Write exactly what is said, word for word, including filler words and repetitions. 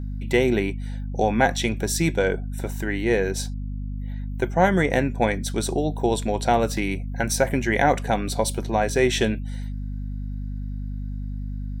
daily or matching placebo for three years. The primary endpoint was all-cause mortality and secondary outcomes hospitalization,